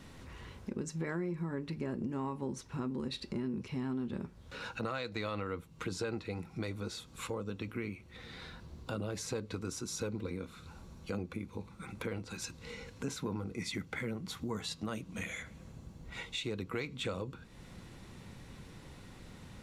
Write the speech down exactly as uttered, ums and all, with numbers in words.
It was very hard to get novels published in Canada. And I had the honour of presenting Mavis for the degree. And I said to this assembly of young people and parents, I said, this woman is your parents' worst nightmare. She had a great job.